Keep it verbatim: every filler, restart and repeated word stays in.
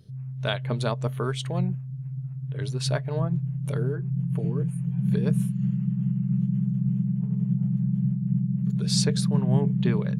That comes out the first one. There's the second one, third, fourth, fifth. But the sixth one won't do it.